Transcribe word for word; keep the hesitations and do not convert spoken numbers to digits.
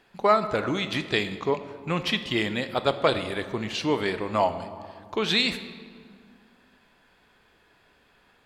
Quanto a Luigi Tenco, non ci tiene ad apparire con il suo vero nome. Così